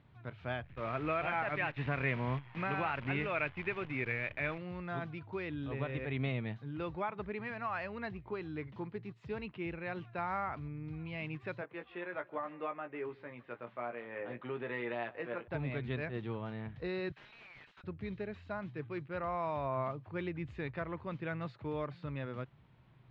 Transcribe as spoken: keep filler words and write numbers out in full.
Perfetto, allora... Ma ti piace Sanremo? Ma lo guardi? Allora, ti devo dire, è una di quelle... Lo guardi per i meme? Lo guardo per i meme, no, è una di quelle competizioni che in realtà mi è iniziata a piacere da quando Amadeus ha iniziato a fare... A includere i rapper. Esattamente. Comunque gente giovane. E... è stato più interessante, poi però quell'edizione Carlo Conti l'anno scorso mi aveva